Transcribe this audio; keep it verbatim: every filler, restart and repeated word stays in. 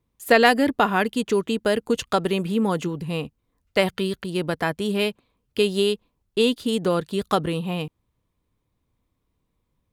सलागर पहाड़ की चोटी पर कुछ क़ब्रें भी मौजूद हैं तहक़ीक़ ये बताती है कि ये एक ही दौर की क़ब्रें हैं।